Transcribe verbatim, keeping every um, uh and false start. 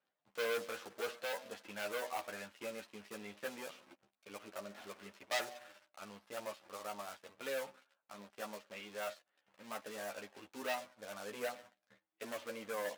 todo el presupuesto destinado a prevención y extinción de incendios, que lógicamente es lo principal. Anunciamos programas de empleo, anunciamos medidas en materia de agricultura, de ganadería. Hemos venido